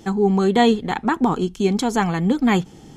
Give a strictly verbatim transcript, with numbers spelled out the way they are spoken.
Netanyahu mới đây đã bác bỏ ý kiến cho rằng là nước này